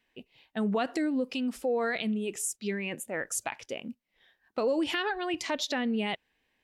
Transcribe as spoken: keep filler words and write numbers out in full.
and what they're looking for and the experience they're expecting. But what we haven't really touched on yet